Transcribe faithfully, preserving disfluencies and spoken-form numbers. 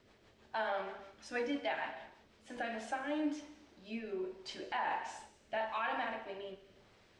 Um, so I did that. Since I've assigned u to x, that automatically means